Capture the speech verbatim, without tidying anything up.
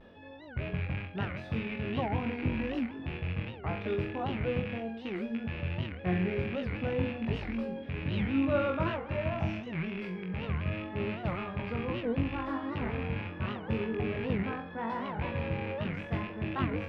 Last morning I took one look at you, and it was plain to see you were my destiny. Because oh, I, I grew in my pride and sacrificed